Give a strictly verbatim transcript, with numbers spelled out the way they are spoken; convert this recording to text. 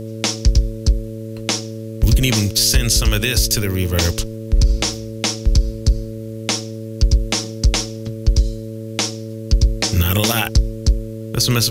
We can even send some of this to the reverb. Not a lot. That's what